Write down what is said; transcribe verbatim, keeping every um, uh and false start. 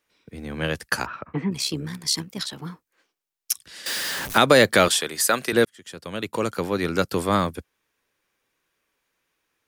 והיא אומרת ככה. איזה נשימה, נשמתי עכשיו, וואו. אבא יקר שלי, שמתי לב, כשאתה אומר לי כל הכבוד ילדה טובה,